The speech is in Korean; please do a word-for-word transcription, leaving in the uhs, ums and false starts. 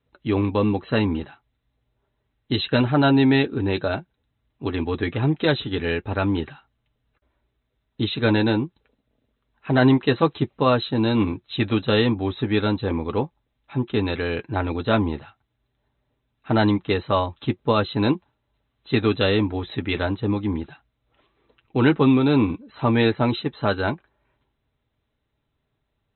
용범 목사입니다. 이 시간 하나님의 은혜가 우리 모두에게 함께 하시기를 바랍니다. 이 시간에는 하나님께서 기뻐하시는 지도자의 모습이란 제목으로 함께 은혜를 나누고자 합니다. 하나님께서 기뻐하시는 지도자의 모습이란 제목입니다. 오늘 본문은 사무엘상 십사 장